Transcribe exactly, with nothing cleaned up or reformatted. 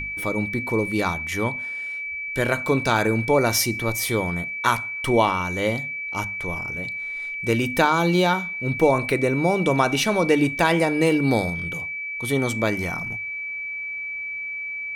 fare un piccolo viaggio per raccontare un po' la situazione attuale, attuale dell'Italia, un po' anche del mondo, ma diciamo dell'Italia nel mondo, così non sbagliamo.